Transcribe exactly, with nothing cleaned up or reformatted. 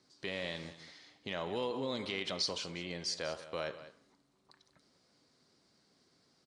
been, you know, we'll we'll engage on social media and stuff, but